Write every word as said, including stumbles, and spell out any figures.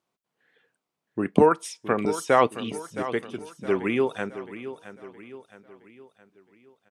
Reports from the southeast depicted the real and the real and the real and the real and the real